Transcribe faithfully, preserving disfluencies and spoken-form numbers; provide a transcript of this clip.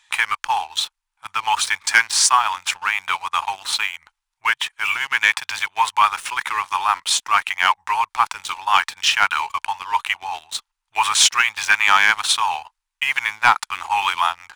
came a pause, and the most intense silence reigned over the whole scene, which, illuminated as it was by the flicker of the lamps striking out broad patterns of light and shadow upon the rocky walls, was as strange as any I ever saw, even in that unholy land.